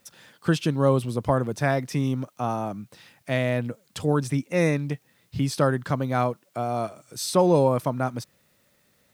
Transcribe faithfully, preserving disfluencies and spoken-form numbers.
Christian Rose was a part of a tag team. Um, and towards the end, he started coming out uh, solo, if I'm not mistaken.